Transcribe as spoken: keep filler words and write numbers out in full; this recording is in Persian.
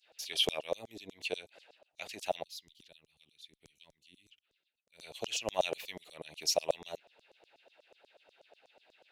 از کشورها هم می‌دونیم که وقتی تماس میگیرن و حالا توی پیغامگیر خودشون رو معرفی میکنن که سلام من